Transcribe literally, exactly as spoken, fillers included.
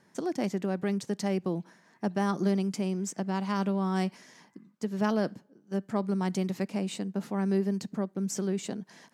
facilitator do I bring to the table about learning teams, about how do I develop the problem identification before I move into problem solution?